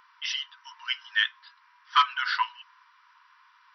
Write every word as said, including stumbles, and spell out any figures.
Gide Aubry-Ninette, femme de chambre.